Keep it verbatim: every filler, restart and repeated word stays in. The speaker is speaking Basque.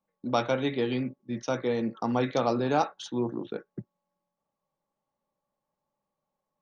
bakarrik egin ditzakeen hamaika galdera zudur luze.